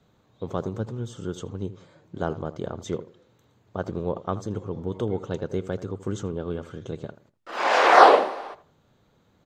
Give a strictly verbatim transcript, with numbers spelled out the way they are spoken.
fating fating sujo somani lal mati amsio mati bungo amsin dokro boto wo khlai kate fight ko police nya ko ya frit leka